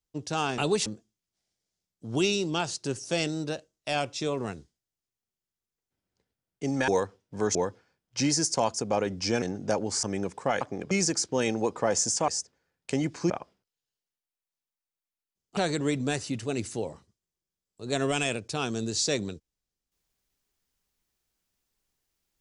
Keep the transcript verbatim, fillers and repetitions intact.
time. I wish we must defend our children. In Matthew four, verse four, Jesus talks about a generation that will coming of Christ. Please explain what Christ is talking about. Can you please? I could read Matthew twenty-four. We're going to run out of time in this segment.